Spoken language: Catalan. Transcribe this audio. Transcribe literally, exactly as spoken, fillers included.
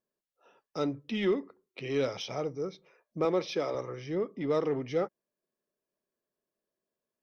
Antíoc, que era a Sardes, va marxar a la regió i va rebutjar.